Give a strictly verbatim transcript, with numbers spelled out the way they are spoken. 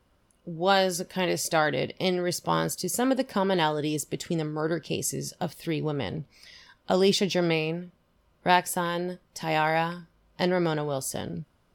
was kind of started in response to some of the commonalities between the murder cases of three women, Alicia Germain, Roxanne Tayari, and Ramona Wilson.